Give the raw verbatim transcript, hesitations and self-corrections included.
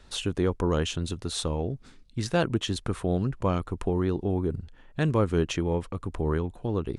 of the operations of the soul is that which is performed by a corporeal organ, and by virtue of a corporeal quality.